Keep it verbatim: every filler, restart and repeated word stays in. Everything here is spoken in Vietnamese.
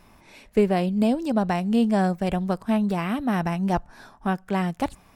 Vì vậy nếu như mà bạn nghi ngờ về động vật hoang dã mà bạn gặp, hoặc là cách